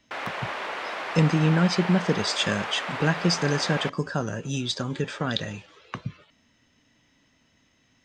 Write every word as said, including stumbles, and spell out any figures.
In the United Methodist Church, black is the liturgical color used on Good Friday.